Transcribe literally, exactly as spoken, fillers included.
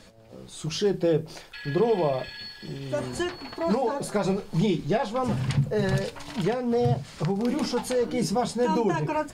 сушити дрова. Це просто... Ну, скажімо, ні, я ж вам, е, я не говорю, що це якийсь ваш недолік.